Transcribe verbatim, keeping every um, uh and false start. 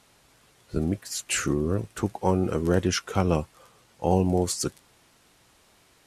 The mixture took on a reddish color, almost the